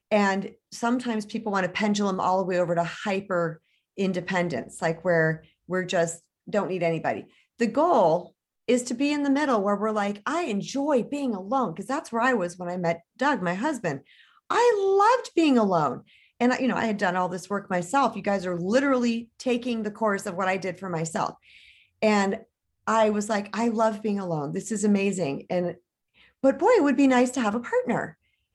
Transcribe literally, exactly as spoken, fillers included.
And sometimes people want to pendulum all the way over to hyper independence, like where we're just don't need anybody. The goal is to be in the middle where we're like, I enjoy being alone, because that's where I was when I met Doug, my husband. I loved being alone. And, you know, I had done all this work myself. You guys are literally taking the course of what I did for myself. And I was like, I love being alone. This is amazing. And, but boy, it would be nice to have a partner.